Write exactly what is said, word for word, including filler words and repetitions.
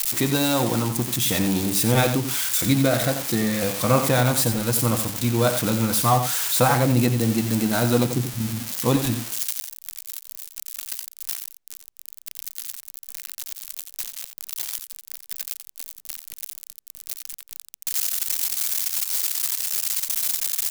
كده وانا ما كنتش يعني سمعته، فجيت بقى اخدت قرار كده على نفسي ان لازم انا افضي له وقت ولازم أنا اسمعه. بصراحه عجبني جدا جدا جدا. عايز اقول لك قول لي.